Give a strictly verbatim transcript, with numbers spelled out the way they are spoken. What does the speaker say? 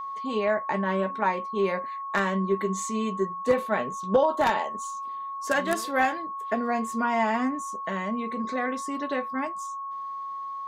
here and I apply it here, and you can see the difference, both hands. So I just rinse and rinse my hands, and you can clearly see the difference.